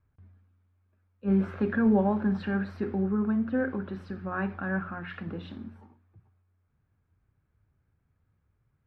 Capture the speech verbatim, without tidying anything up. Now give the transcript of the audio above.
It is thicker walled and serves to overwinter or to survive other harsh conditions.